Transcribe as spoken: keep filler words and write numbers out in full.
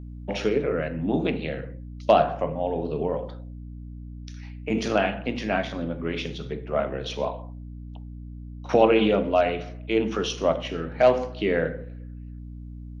trailer and moving here, but from all over the world. Interla- international immigration is a big driver as well. Quality of life, infrastructure, healthcare,